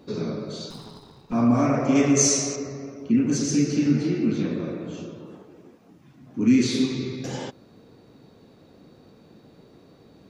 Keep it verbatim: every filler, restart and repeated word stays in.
Amar aqueles que nunca se sentiram dignos de amar. Por isso,